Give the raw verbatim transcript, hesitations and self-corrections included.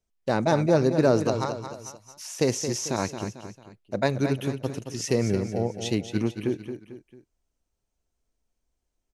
Yani ben böyle biraz daha sessiz, sakin. Ya ben gürültü patırtıyı sevmiyorum. O şey gürültü